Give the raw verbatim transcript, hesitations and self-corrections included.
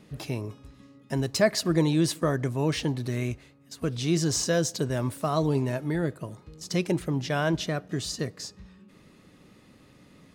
King. And the text we're going to use for our devotion today is what Jesus says to them following that miracle. It's taken from John chapter six.